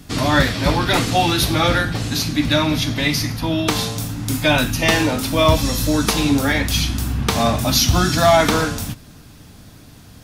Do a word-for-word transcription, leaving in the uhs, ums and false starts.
Alright, now we're going to pull this motor. This can be done with your basic tools. We've got a ten, a twelve, and a fourteen wrench, uh, a screwdriver,